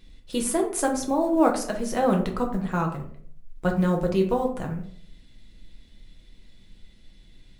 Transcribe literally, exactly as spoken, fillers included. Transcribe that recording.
He sent some small works of his own to Copenhagen, but nobody bought them.